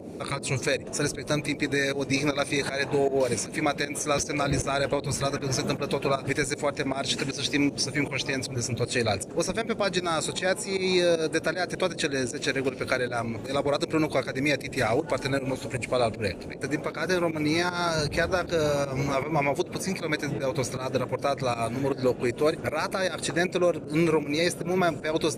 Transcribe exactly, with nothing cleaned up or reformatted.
alți șoferi, să respectăm timpii de odihnă la fiecare două ore, să fim atenți la semnalizarea pe autostradă, pentru că se întâmplă totul la viteze foarte mari și trebuie să știm, să fim conștienți unde sunt toți ceilalți. O să avem pe pagina asociației detaliate toate cele zece reguli pe care le-am elaborat împreună cu Academia T T A-ul, partenerul nostru principal al proiectului. Din păcate, în România, chiar dacă avem, am avut puțin kilometri de autostradă raportat la numărul de locuitori, rata accidentelor în România este mult mai pe autostradă